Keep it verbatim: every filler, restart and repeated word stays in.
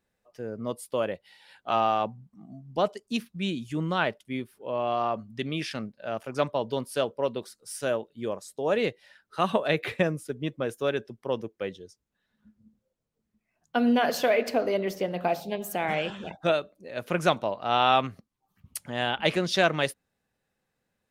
uh, not story. Uh, but if we unite with uh, the mission, uh, for example, don't sell products, sell your story, how I can submit my story to product pages? I'm not sure I totally understand the question. I'm sorry. Yeah. Uh, for example, um, uh, I can share my